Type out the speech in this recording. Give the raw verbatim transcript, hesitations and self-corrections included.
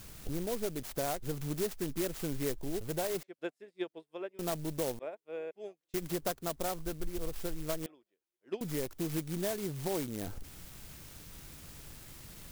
Nie może być tak, że w dwudziestym pierwszym wieku wydaje się decyzję o pozwoleniu na budowę w punkcie, gdzie tak naprawdę byli rozstrzeliwani ludzie. Ludzie, którzy ginęli w wojnie.